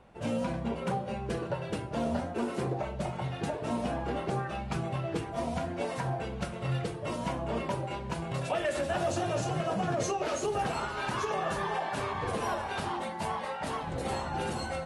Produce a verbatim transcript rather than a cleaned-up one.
Oye, se tengo solo, sube la mano, sube, sube.